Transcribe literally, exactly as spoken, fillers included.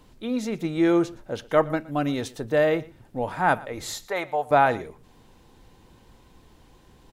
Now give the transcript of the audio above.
easy to use as government money is today, and will have a stable value.